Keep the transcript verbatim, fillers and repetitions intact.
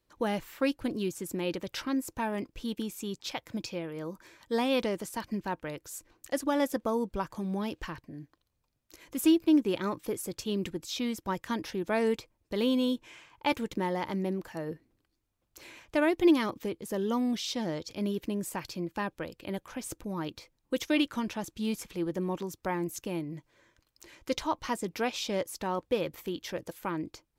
where frequent use is made of a transparent P V C check material layered over satin fabrics, as well as a bold black on white pattern. This evening the outfits are teamed with shoes by Country Road, Bellini, Edward Meller and Mimco. Their opening outfit is a long shirt in evening satin fabric in a crisp white, which really contrasts beautifully with the model's brown skin. The top has a dress shirt style bib feature at the front,